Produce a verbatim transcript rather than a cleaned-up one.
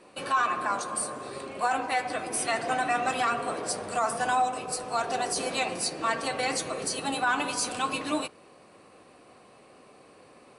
Kao što su Goran Petrović, Svetlana Velmar-Janković, Grozdana Olujić, Gordana Ćirjanić, Matija Bećković, Ivan Ivanović i mnogi drugi.